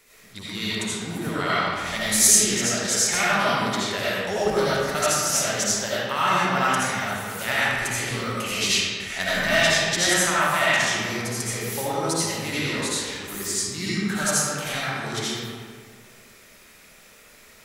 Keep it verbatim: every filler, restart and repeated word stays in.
You'll be able to move around and you see it's like this catalog widget that opened up the custom settings that I want to have for that particular location. And imagine just how fast you'll be able to take photos and videos with this new custom camera widget.